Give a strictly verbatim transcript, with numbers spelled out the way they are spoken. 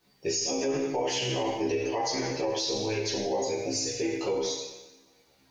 The southern portion of the department drops away towards the Pacific coast.